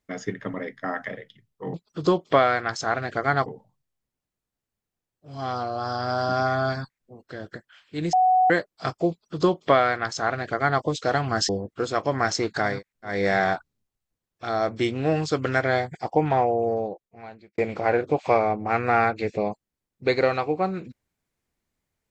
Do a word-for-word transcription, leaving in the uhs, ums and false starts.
jelasin ke mereka kayak gitu. Itu tuh penasaran ya, Kak, kan aku. Tuh. Walah. Oke, oke. Ini sebenernya aku tuh penasaran ya, Kak, kan aku sekarang masih, terus aku masih kayak kayak eh, bingung sebenarnya. Aku mau lanjutin karir tuh ke mana gitu. Background aku kan